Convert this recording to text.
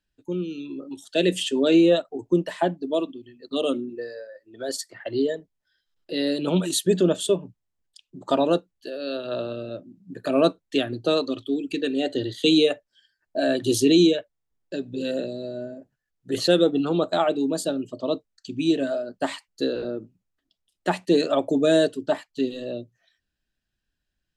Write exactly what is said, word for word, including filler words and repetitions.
يكون مختلف شوية ويكون تحدي برضه للإدارة ال اللي ماسكة حاليًا، آآ إن هم يثبتوا نفسهم بقرارات آآ بقرارات يعني تقدر تقول كده إن هي تاريخية آآ جذرية ب بسبب إن هم قعدوا مثلًا فترات كبيرة تحت تحت عقوبات وتحت